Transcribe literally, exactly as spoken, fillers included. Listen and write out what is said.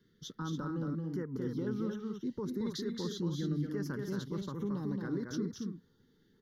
Αντανών και Μπρεγέζους υποστήριξε πως οι υγειονομικές αρχές προσπαθούν να ανακαλύψουν